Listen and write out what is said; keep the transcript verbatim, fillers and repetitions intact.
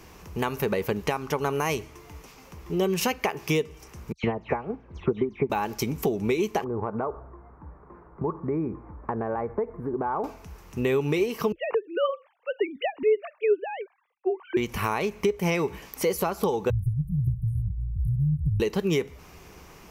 năm phẩy bảy phần trăm trong năm nay. Ngân sách cạn kiệt, Nhà Trắng chuẩn bị kịch bản chính phủ Mỹ tạm ngừng hoạt động. Moody Analytics dự báo nếu Mỹ không trả được nợ và tình trạng bế tắc kéo dài, Vì Thái tiếp theo sẽ xóa sổ gần lệ thất nghiệp.